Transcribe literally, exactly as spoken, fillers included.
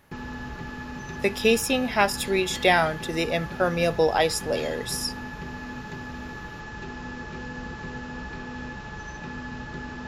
The casing has to reach down to the impermeable ice layers.